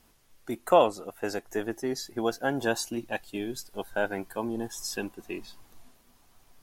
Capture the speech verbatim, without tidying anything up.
Because of his activities, he was unjustly accused of having communist sympathies.